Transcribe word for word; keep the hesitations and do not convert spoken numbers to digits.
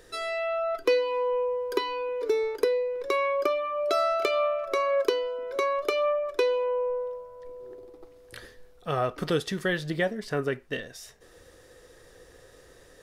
Uh, put those two phrases together, sounds like this.